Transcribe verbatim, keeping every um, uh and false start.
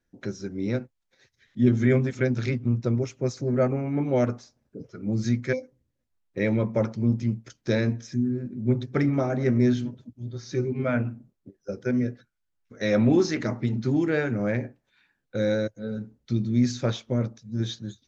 um casamento, e haveria um diferente ritmo de tambores para celebrar uma morte. Portanto, a música é uma parte muito importante, muito primária mesmo do, do ser humano. Exatamente. É a música, a pintura, não é? Uh, uh, tudo isso faz parte das, das